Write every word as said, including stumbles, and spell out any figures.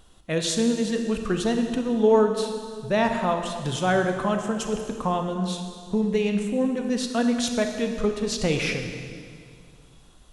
As soon as it was presented to the Lords, that House desired a conference with the Commons, whom they informed of this unexpected protestation.